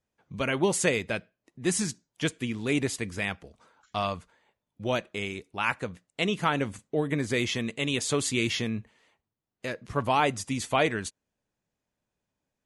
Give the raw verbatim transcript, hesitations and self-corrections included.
But I will say that this is just the latest example of what a lack of any kind of organization, any association uh, provides these fighters.